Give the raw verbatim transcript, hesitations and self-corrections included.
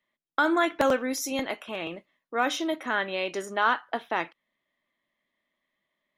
Unlike Belarusian Akane, Russian Akanye does not affect